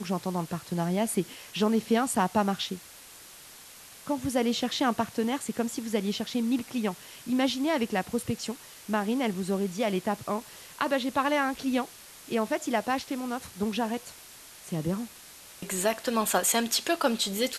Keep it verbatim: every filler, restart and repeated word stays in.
que j'entends dans le partenariat, c'est j'en ai fait un, ça n'a pas marché. Quand vous allez chercher un partenaire, c'est comme si vous alliez chercher mille clients. Imaginez avec la prospection, Marine, elle vous aurait dit à l'étape un, ah bah j'ai parlé à un client et en fait il n'a pas acheté mon offre, donc j'arrête. C'est aberrant. Exactement ça. C'est un petit peu comme tu disais tout